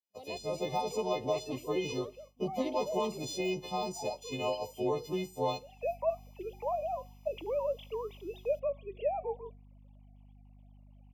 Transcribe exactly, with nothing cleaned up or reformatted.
This is, this is like Wesley Frazier. The table clones the same concept, you know, a four three front.